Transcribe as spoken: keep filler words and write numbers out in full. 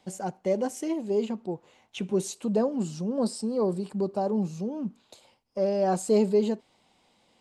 até da cerveja, pô. Tipo, se tu der um zoom assim, eu vi que botaram um zoom, é, a cerveja